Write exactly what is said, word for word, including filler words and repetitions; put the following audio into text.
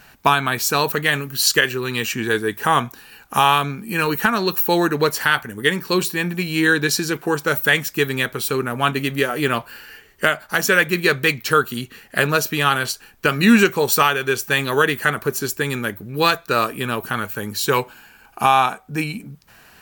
by myself. Again, scheduling issues as they come. Um, you know, we kind of look forward to what's happening. We're getting close to the end of the year. This is, of course, the Thanksgiving episode, and I wanted to give you, you know, uh, I said I'd give you a big turkey, and let's be honest, the musical side of this thing already kind of puts this thing in like, what the, you know, kind of thing. So, uh, the